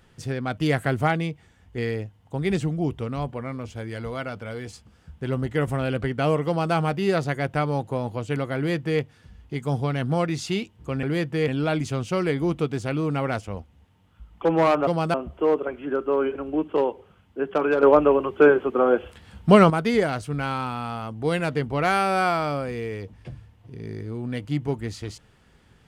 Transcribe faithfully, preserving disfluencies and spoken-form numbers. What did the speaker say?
de Matías Calfani, eh, con quien es un gusto, ¿no?, ponernos a dialogar a través de los micrófonos del espectador. ¿Cómo andás, Matías? Acá estamos con José Calvete y con Jones Morris y con el Vete, el Alison Sol. El gusto, te saludo, un abrazo. ¿Cómo andan? ¿Cómo andan? Todo tranquilo, todo bien. Un gusto de estar dialogando con ustedes otra vez. Bueno, Matías, una buena temporada, eh, eh, un equipo que se